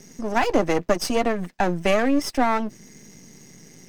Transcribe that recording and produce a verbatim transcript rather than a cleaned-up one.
right of it, but she had a, a very strong